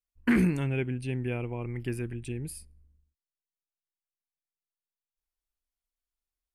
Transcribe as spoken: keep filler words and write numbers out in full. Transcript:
Önerebileceğim bir yer var mı gezebileceğimiz?